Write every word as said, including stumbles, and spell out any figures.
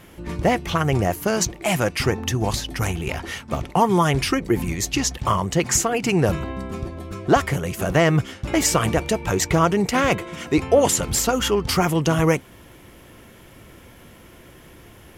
They're planning their first ever trip to Australia, but online trip reviews just aren't exciting them. Luckily for them, they've signed up to Postcard and Tag, the awesome social travel direct